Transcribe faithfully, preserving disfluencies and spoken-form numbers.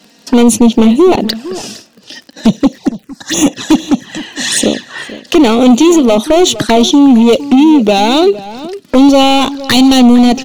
dass man es nicht mehr hört. So. Genau, und diese Woche sprechen wir über unser einmal Monat,